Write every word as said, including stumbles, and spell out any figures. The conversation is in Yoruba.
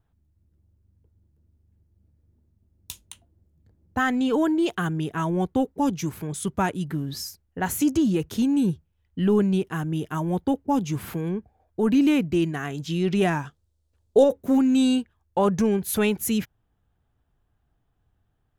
Ta ni ó ní àmì àwọn tó pọ̀ jù fún Super Eagles? Rashidi Yekini ló ní àmì àwọn tó pọ̀ jù fún orílẹ̀-èdè Nàìjíríà. Ó kú ní ọdún twenty